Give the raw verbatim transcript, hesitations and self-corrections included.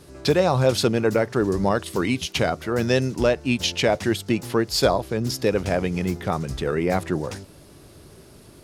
Today I'll have some introductory remarks for each chapter and then let each chapter speak for itself instead of having any commentary afterward.